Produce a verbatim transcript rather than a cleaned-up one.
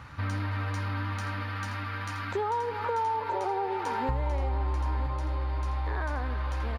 Don't go away.